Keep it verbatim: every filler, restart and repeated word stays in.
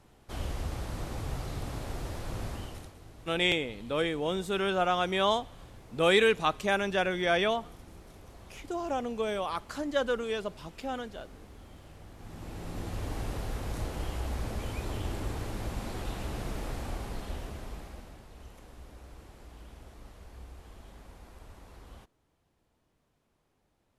너니 너희 원수를 사랑하며 너희를 박해하는 자를 위하여 기도하라는 거예요. 악한 자들을 위해서 박해하는 자들.